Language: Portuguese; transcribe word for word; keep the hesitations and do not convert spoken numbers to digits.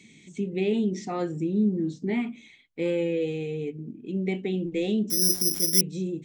se veem sozinhos, né? É, independentes no sentido de